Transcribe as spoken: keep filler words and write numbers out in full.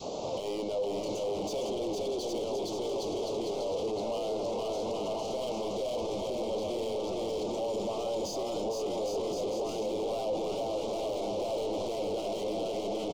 And you know, you know, Texas, Texas films, films, you know, it was my, my, my family that pretty much did all the behind the scenes work, grinded it out, and got everything done.